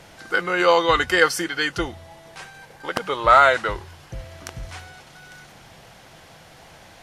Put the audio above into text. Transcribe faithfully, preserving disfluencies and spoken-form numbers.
They know y'all going to K F C today too. Look at the line though.